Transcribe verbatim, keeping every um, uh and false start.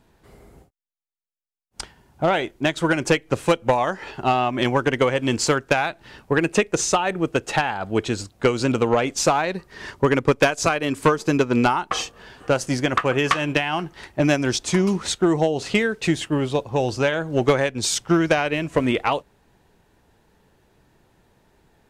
All right, next we're going to take the foot bar, um, and we're going to go ahead and insert that. We're going to take the side with the tab, which is goes into the right side. We're going to put that side in first into the notch. Dusty's going to put his end down, and then there's two screw holes here, two screw holes there. We'll go ahead and screw that in from the out.